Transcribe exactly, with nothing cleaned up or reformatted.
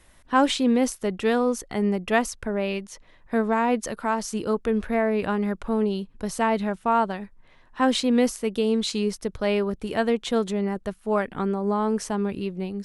How she missed the drills and the dress parades, her rides across the open prairie on her pony beside her father. How she missed the games she used to play with the other children at the fort on the long summer evenings.